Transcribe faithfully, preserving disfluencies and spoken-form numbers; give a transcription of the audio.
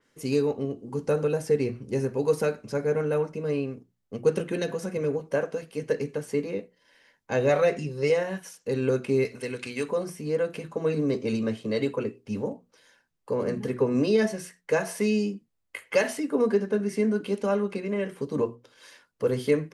sigue gu- gustando la serie. Y hace poco sa- sacaron la última y encuentro que una cosa que me gusta harto es que esta, esta serie agarra ideas en lo que, de lo que yo considero que es como el, me- el imaginario colectivo. Como, entre Ujú. comillas, es casi, casi como que te están diciendo que esto es algo que viene en el futuro. Por ejemplo,